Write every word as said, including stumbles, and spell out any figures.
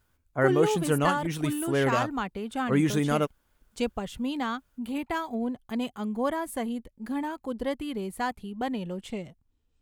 Our emotions are not usually flared up or usually not a જે પશ્મિના, ઘેટાં ઊન અને angora સહિત ઘણા કુદરતી રેસાથી બનેલો છે.